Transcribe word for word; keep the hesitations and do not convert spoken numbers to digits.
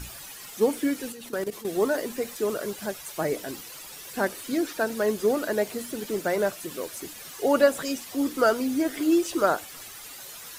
So fühlte sich meine Corona-Infektion an Tag zwei an. Tag vier stand mein Sohn an der Kiste mit den Weihnachtsgewürzen. »Oh, das riecht gut, Mami, hier riech mal!«